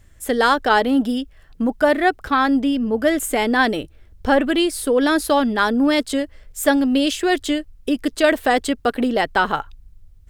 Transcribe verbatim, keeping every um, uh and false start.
सलाह्‌कारें गी मुकर्रब खान दी मुगल सैना ने फरवरी सोलां सौ नानुए च संगमेश्वर च इक झड़फै च पकड़ी लैता हा।